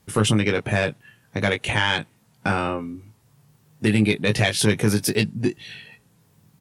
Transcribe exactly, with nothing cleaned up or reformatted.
the first one to get a pet. I got a cat. Um, they didn't get attached to it because it's it.